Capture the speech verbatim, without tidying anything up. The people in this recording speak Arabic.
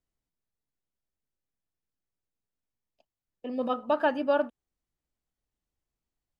المبكبكة دي برضو